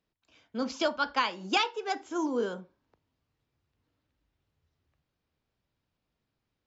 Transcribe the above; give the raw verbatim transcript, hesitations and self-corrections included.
Ну все, пока, я тебя целую.